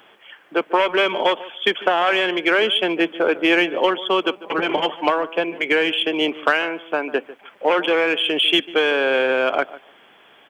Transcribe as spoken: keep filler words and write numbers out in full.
the problem of sub-Saharan migration, there is also the problem of Moroccan migration in France and all the relationship uh,